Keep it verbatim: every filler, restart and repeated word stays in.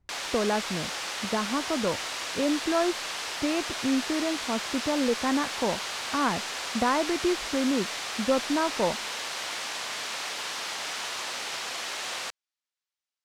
ᱛᱚᱞᱟᱥ ᱢᱮ ᱡᱟᱦᱟᱸ ᱠᱚᱫᱚ ᱮᱢᱯᱞᱚᱭᱤᱡᱽ ᱥᱴᱮᱴ ᱤᱱᱥᱩᱨᱮᱱᱥ ᱦᱚᱥᱯᱤᱴᱟᱞ ᱞᱮᱠᱟᱱᱟᱜ ᱠᱚ ᱟᱨ ᱰᱟᱭᱟᱵᱮᱴᱤᱥ ᱠᱞᱤᱱᱤᱠ ᱡᱚᱛᱱᱟᱣ ᱠᱚ